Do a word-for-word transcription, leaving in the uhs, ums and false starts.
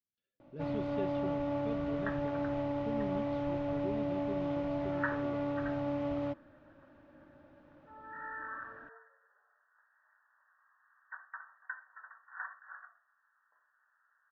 L'association Code du Rafet communique sur un volet d'intelligence territoriale.